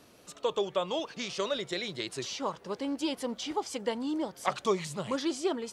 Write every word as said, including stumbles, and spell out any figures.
Кто-то утонул, и еще налетели индейцы. Черт, вот индейцам чего всегда не имется? А кто их знает? Мы же земли